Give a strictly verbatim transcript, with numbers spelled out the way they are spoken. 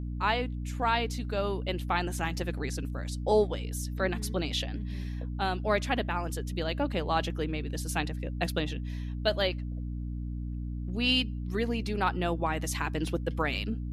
I try to go and find the scientific reason first, always, for an explanation. Mm-hmm. Um, or I try to balance it to be like, okay, logically, maybe this is a scientific explanation. But, like, we really do not know why this happens with the brain.